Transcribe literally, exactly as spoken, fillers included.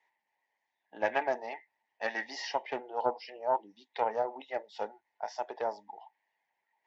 La même année, elle est vice-championne d'Europe junior de Victoria Williamson à Saint-Pétersbourg.